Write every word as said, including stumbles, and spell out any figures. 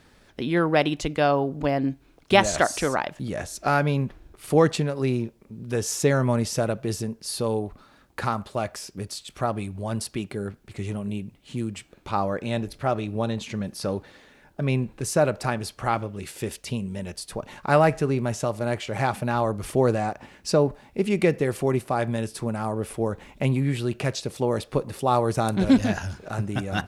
that you're ready to go when guests yes. start to arrive. Yes. I mean, fortunately, the ceremony setup isn't so complex. It's probably one speaker because you don't need huge power, and it's probably one instrument. So, I mean, the setup time is probably fifteen minutes. twenty I like to leave myself an extra half an hour before that. So if you get there forty-five minutes to an hour before, and you usually catch the florist putting the flowers on the yeah. on the uh,